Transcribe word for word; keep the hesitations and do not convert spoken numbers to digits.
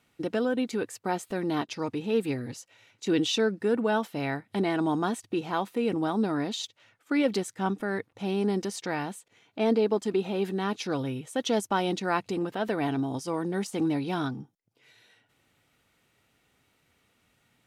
the ability to express their natural behaviors. To ensure good welfare, an animal must be healthy and well-nourished, free of discomfort, pain, and distress, and able to behave naturally, such as by interacting with other animals or nursing their young.